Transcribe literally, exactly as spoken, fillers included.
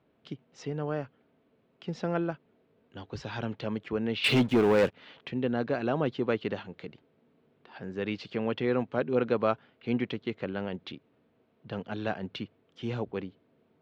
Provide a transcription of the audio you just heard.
Ki sai na waya. Kin san Allah? Na kusa haramta miki wannan shegiyar wayar tunda na ga alama ke baki da hankali. Hanzari cikin wata irin faduwar gaba Hindu take kallon anti. Dan Allah anti, ki yi haƙuri.